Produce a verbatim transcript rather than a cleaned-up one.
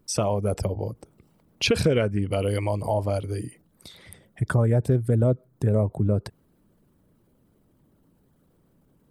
سعادت آباد، چه خردی برای من آورده ای؟ حکایت ولاد دراکولات.